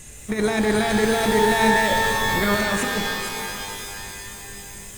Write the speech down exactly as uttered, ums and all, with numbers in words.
They landed, landed, landed, landed. We're going out.